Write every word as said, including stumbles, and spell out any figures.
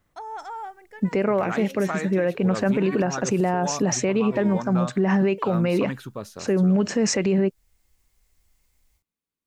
de rodajes, por así decirlo, que no sean películas, así las, las series y tal me gustan mucho, las de comedia. Soy mucho de series de